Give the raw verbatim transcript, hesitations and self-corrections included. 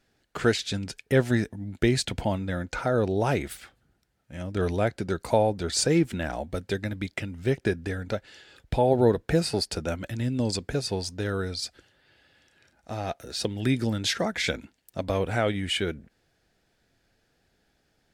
Christians every based upon their entire life. You know, they're elected, they're called, they're saved now, but they're going to be convicted their entire. Paul wrote epistles to them, and in those epistles there is uh, some legal instruction about how you should